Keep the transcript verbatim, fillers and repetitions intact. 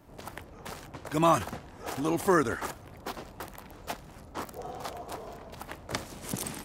Come on, a little further.